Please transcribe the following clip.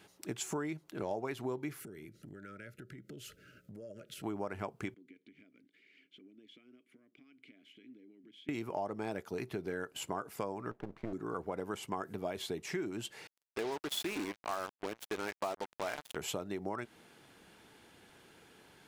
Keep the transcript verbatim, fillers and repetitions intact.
It's free. It always will be free. We're not after people's wallets. We want to help people get to heaven. So when they sign up for our podcasting, they will receive automatically to their smartphone or computer or whatever smart device they choose, they will receive our Wednesday night Bible class or Sunday morning